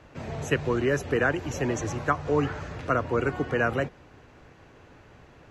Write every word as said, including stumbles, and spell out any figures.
se podría esperar y se necesita hoy para poder recuperar la